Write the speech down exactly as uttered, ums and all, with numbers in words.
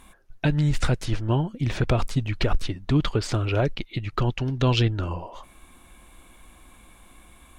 Administrativement, il fait partie du quartier d'Outre-Saint-Jacques et du canton d'Angers-Nord.